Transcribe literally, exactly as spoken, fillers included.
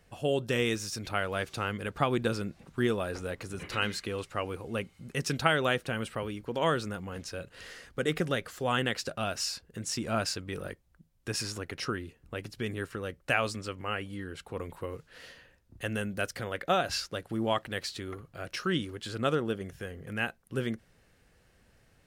a whole day is its entire lifetime, and it probably doesn't realize that because the time scale is probably like its entire lifetime is probably equal to ours in that mindset. But it could like fly next to us and see us and be like, this is like a tree, like it's been here for like thousands of my years, quote unquote. And then that's kind of like us, like we walk next to a tree, which is another living thing, and that living